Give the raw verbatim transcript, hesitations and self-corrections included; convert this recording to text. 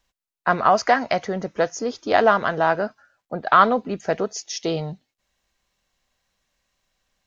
Am Ausgang ertönte plötzlich die Alarmanlage und Arno blieb verdutzt stehen.